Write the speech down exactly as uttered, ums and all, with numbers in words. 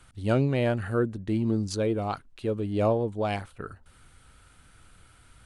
The young man heard the demon Zadok give a yell of laughter.